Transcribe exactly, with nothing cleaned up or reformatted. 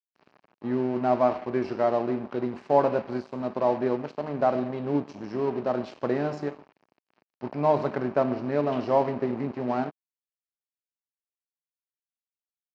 e o Navarro poder jogar ali um bocadinho fora da posição natural dele, mas também dar-lhe minutos de jogo, dar-lhe experiência, porque nós acreditamos nele, é um jovem, tem vinte e um anos,